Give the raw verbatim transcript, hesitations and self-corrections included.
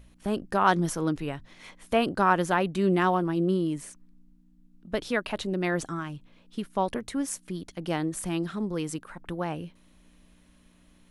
Thank God, Miss Olympia. Thank God, as I do now on my knees. But here, catching the mayor's eye, he faltered to his feet again, saying humbly as he crept away,